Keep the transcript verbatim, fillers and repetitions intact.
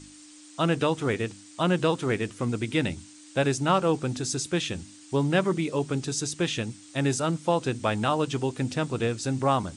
Unadulterated, unadulterated from the beginning, that is not open to suspicion, will never be open to suspicion, and is unfaulted by knowledgeable contemplatives and Brahmins.